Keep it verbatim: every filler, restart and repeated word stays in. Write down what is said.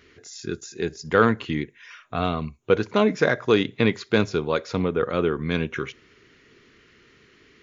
It's it's it's darn cute, um, but it's not exactly inexpensive like some of their other miniatures.